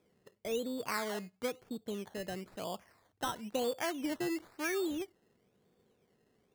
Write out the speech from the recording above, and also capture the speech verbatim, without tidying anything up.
eighty-hour bookkeeping credential that they are given free.